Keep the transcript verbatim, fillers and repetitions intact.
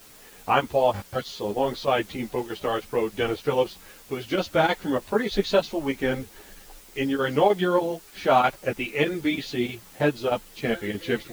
I'm Paul Harris, alongside Team PokerStars pro Dennis Phillips, who's just back from a pretty successful weekend in your inaugural shot at the N B C Heads Up Championships.